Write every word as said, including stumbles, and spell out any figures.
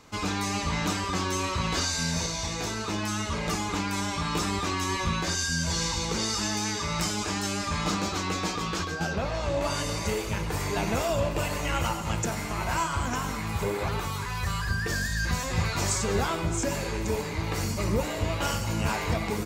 Lalu anjing, lalu menyala macam marahan tua. Selang sejuk, rumahnya kebun.